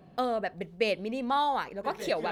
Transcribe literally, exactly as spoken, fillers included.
เออแบบเบสมินิมอลอ่ะแล้วก็เขียวแบบ